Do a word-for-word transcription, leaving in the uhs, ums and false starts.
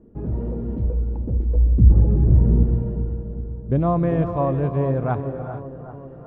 به نام خالق رحم.